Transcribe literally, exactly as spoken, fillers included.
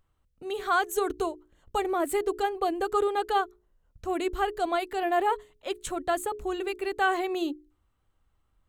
मी हात जोडतो, पण माझे दुकान बंद करू नका. थोडीफार कमाई करणारा एक छोटासा फूल विक्रेता आहे मी.